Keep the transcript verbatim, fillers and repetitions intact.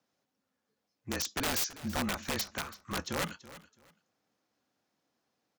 Després d'una festa major.